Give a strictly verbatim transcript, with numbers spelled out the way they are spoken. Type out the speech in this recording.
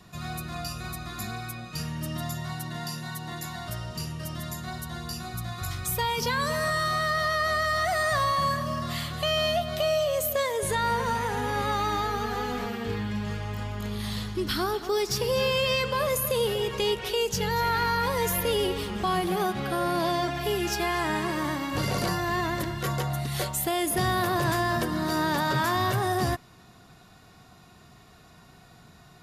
सजा एक सजा भावुची बसी देखी जासी पलक भिजा सजा